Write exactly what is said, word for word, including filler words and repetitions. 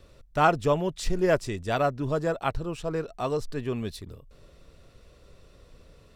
তার যমজ ছেলে আছে যারা দুহাজার আঠারো সালের আগস্টে জন্মেছিল।